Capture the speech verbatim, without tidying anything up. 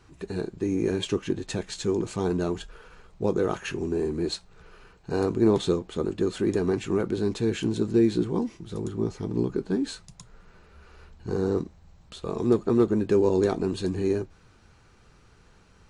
uh, the uh, structure of the text tool to find out what their actual name is. Uh, we can also sort of do three-dimensional representations of these as well. It's always worth having a look at these. Um, so I'm not I'm not going to do all the atoms in here.